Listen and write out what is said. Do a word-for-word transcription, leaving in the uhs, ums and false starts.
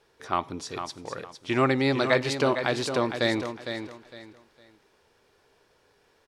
compensates, compensates for it. Do you know what I mean? You like I just don't, I just don't think